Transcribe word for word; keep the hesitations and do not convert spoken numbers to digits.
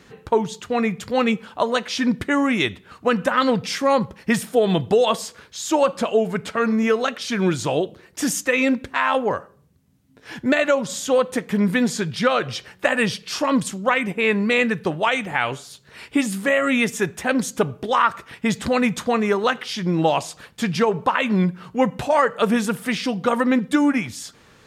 post twenty twenty election period, when Donald Trump, his former boss, sought to overturn the election result to stay in power. Meadows sought to convince a judge that as Trump's right-hand man at the White House, his various attempts to block his twenty twenty election loss to Joe Biden were part of his official government duties.